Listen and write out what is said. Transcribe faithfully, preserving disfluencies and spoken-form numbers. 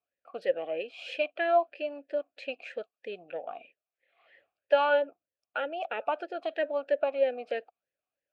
খুঁজে বেড়াই সেটাও কিন্তু ঠিক সত্যি নয়। তো আমি আপাতত যেটা বলতে পারি আমি যা